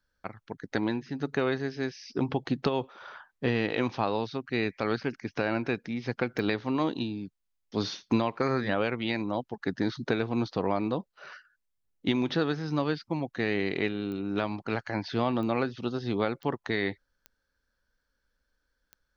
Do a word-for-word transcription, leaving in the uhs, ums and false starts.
porque también siento que a veces es un poquito eh, enfadoso que tal vez el que está delante de ti saca el teléfono y pues no alcanzas ni a ver bien, ¿no? Porque tienes un teléfono estorbando y muchas veces no ves como que el, la, la canción o no la disfrutas igual porque